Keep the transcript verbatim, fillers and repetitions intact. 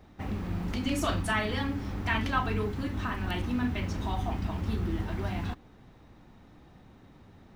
จริงๆสนใจเรื่องการที่เราไปดูพืชพันธุ์อะไรที่มันเป็นเฉพาะของท้องถิ่นอยู่แล้วด้วยค่ะ